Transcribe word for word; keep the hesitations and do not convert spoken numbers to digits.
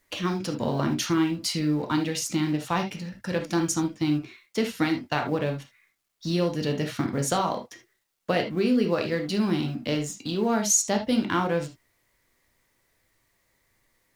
accountable. I'm trying to understand if I could could have done something different that would have yielded a different result. But really, what you're doing is you are stepping out of